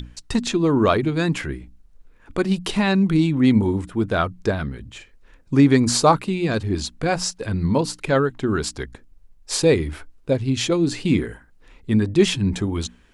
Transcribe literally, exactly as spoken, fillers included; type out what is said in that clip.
titular right of entry, but he can be removed without damage, leaving Saki at his best and most characteristic, save that he shows here, in addition to his